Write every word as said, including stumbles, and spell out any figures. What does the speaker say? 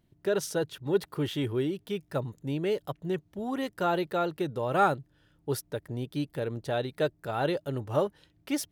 कर सचमुच खुशी हुई कि कंपनी में अपने पूरे कार्यकाल के दौरान उस तकनीकी कर्मचारी का कार्य अनुभव किस